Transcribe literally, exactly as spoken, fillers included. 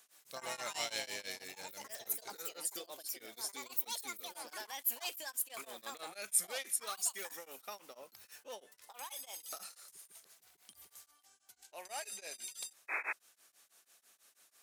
Tama nga. Ah, yeah, yeah, yeah, yeah. Let's go upskill. Let's do upskill. No, no, that's way too upskill, bro. No, no, no, that's way too upskill, bro. Calm down. Whoa. Alright then. Uh, Alright then.